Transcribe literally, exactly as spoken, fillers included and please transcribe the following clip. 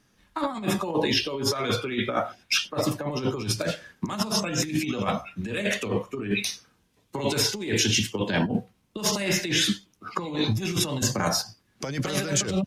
a mamy koło tej szkoły salę, z której ta placówka może korzystać, ma zostać zlikwidowany. Dyrektor, który protestuje przeciwko temu, zostaje z tej szkoły wyrzucony z pracy. Panie prezydencie,